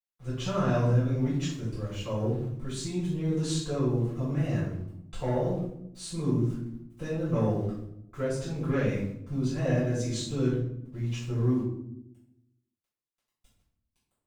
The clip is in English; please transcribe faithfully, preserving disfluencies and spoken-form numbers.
The child, having reached the threshold, perceives near the stove a man, tall, smooth, thin and old, dressed in gray, whose head, as he stood, reached the roof.